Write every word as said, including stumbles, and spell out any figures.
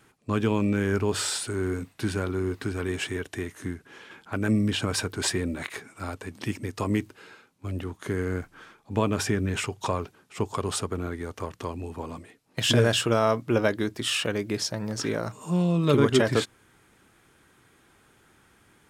nagyon rossz tüzelő, tüzelésértékű, hát nem is nevezhető szénnek. Tehát egy lignit, amit mondjuk a barna szénnél sokkal, sokkal rosszabb energiatartalmú valami. És ráadásul a levegőt is eléggé szennyezi a, a levegőt is.